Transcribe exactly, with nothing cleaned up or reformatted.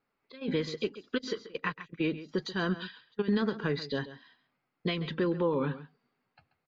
Davis explicitly attributes the term to another poster, named Bill Borer.